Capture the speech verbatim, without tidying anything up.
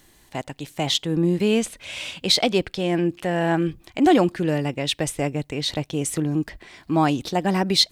aki festőművész, és egyébként egy nagyon különleges beszélgetésre készülünk ma itt, legalábbis